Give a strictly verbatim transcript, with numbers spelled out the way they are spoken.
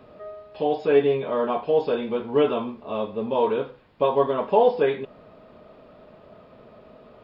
pulsating, or not pulsating, but rhythm of the motive, but we're going to pulsate